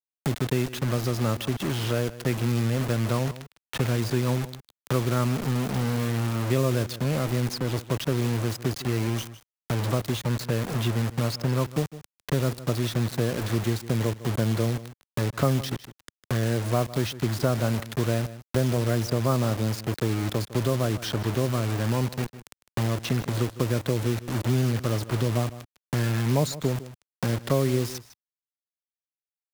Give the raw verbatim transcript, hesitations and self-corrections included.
I tutaj trzeba zaznaczyć, że te gminy będą, czy realizują program wieloletni, a więc rozpoczęły inwestycje już w dwa tysiące dziewiętnastym roku, teraz w dwa tysiące dwudziestym roku będą kończyć. Wartość tych zadań, które będą realizowane, a więc tutaj rozbudowa i przebudowa i remonty odcinków dróg powiatowych i gminnych oraz budowa mostu, to jest